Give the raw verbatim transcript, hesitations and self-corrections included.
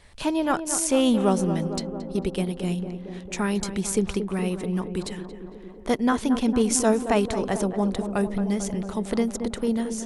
"Can you not see, Rosamond," he began again, trying to be simply grave and not bitter, "that nothing can be so fatal as a want of openness and confidence between us?